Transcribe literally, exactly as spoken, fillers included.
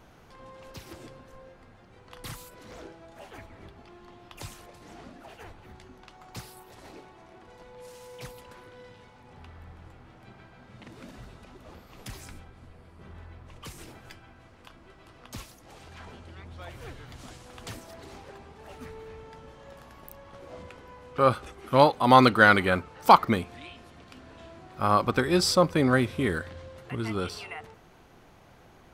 Uh, well, I'm on the ground again. Fuck me. Uh, but there is something right here. What is this?